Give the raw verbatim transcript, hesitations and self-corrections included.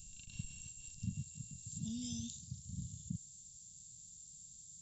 Умен.